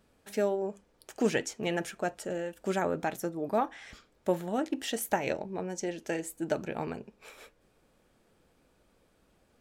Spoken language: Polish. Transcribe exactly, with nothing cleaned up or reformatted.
potrafią wkurzyć. Mnie na przykład wkurzały bardzo długo. Powoli przestają. Mam nadzieję, że to jest dobry omen.